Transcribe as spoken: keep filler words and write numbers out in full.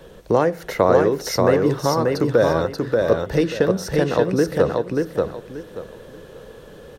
Life trials, Life trials may be hard, may to, be bear, hard to bear, but patience, but patience can outlive can them. Outlive them.